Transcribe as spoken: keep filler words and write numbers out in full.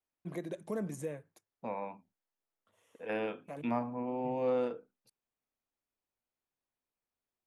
بجد ده كونان بالذات. اه. آه، يعني ما هو